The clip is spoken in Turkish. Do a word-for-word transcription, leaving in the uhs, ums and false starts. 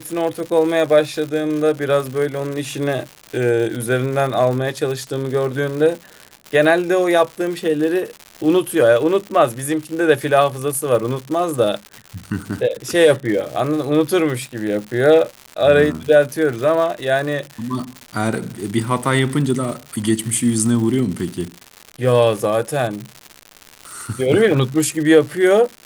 ortak olmaya başladığımda, biraz böyle onun işini e, üzerinden almaya çalıştığımı gördüğünde genelde o yaptığım şeyleri unutuyor. Yani unutmaz. Bizimkinde de fil hafızası var. Unutmaz da e, şey yapıyor. Anladın? Unuturmuş gibi yapıyor. Arayı Ha. düzeltiyoruz ama yani Ama eğer bir hata yapınca da geçmişi yüzüne vuruyor mu peki? ya zaten diyorum ya, unutmuş gibi yapıyor.